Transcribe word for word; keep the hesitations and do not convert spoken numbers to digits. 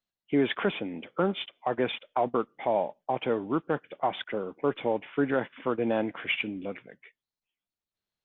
He was christened Ernst August Albert Paul Otto Ruprecht Oskar Berthold Friedrich Ferdinand Christian Ludwig.